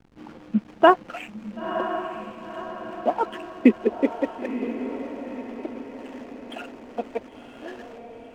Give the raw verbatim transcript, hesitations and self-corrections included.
Stop. Stop.